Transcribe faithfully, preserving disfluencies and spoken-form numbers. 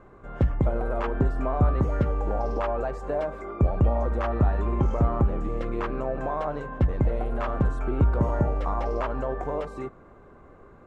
Fell in love with this money. One ball like Steph, one ball just like LeBron. If you ain't getting no money, then there ain't nothing to speak on. I don't want no pussy.